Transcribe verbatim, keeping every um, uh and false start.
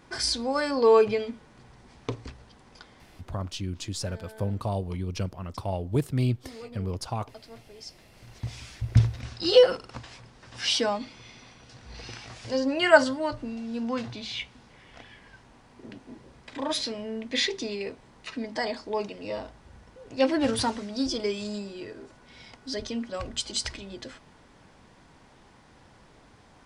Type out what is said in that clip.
свой логин. Prompt you to set up a phone call where you will jump on a call with me and we'll talk. И все. Не развод, не бойтесь. Просто напишите в комментариях логин. Я, я выберу сам победителя и закину туда четыреста кредитов.